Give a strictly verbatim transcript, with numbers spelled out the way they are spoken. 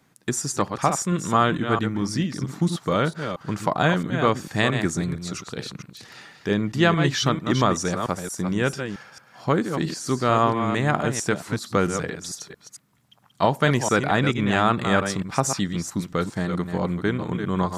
ist es doch passend, mal über die Musik im Fußball und vor allem über Fangesänge zu sprechen. Denn die haben mich schon immer sehr fasziniert, häufig sogar mehr als der Fußball selbst. Auch wenn ich seit einigen Jahren eher zum passiven Fußballfan geworden bin und nur noch